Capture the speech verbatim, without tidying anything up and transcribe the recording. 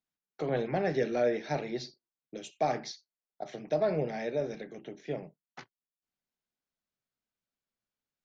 Con el mánager Larry Harris, los Bucks afrontaban una era de reconstrucción.